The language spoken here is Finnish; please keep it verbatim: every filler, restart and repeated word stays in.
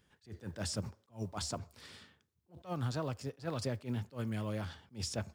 sitten tässä kaupassa. Mutta onhan sellaisiakin toimialoja, missä